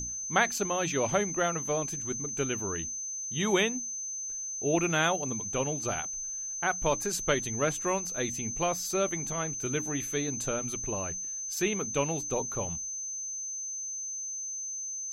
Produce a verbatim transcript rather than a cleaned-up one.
Maximise your home ground advantage with McDelivery. You in? Order now on the McDonald's app. At participating restaurants, eighteen plus, serving times, delivery fee and terms apply. See mcdonalds dot com.